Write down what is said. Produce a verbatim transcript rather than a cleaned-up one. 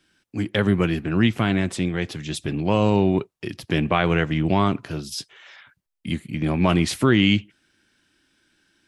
we everybody's been refinancing. Rates have just been low. It's been buy whatever you want because you you know money's free.